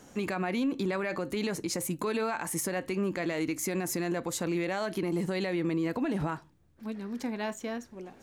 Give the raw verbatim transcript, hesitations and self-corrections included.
Mónica Marín y Laura Cotelos, ella es psicóloga, asesora técnica de la Dirección Nacional de Apoyo al Liberado, a quienes les doy la bienvenida. ¿Cómo les va? Bueno, muchas gracias por la,